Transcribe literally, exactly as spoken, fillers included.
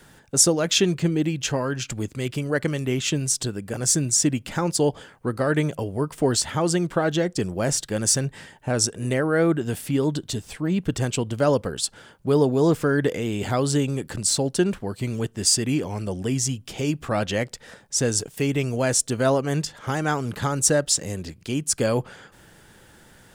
A selection committee charged with making recommendations to the Gunnison City Council regarding a workforce housing project in West Gunnison has narrowed the field to three potential developers. Willa Williford, a housing consultant working with the city on the Lazy K project, says Fading West Development, High Mountain Concepts, and Gatesco